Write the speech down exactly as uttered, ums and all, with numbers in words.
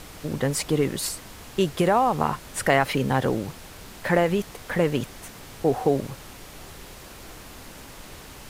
ordens grus. I grava ska jag finna ro, klevit, klevit och ho.